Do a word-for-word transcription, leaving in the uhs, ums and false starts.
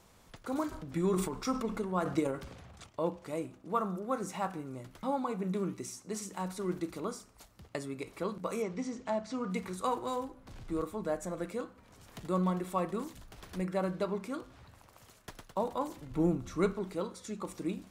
Come on, beautiful, triple kill right there. Okay, what am, what is happening, man? How am I even doing this? This is absolutely ridiculous. As we get killed, but yeah, this is absolutely ridiculous. Oh, oh, beautiful, that's another kill. Don't mind if I do. Make that a double kill. Oh, oh, boom, triple kill, streak of three.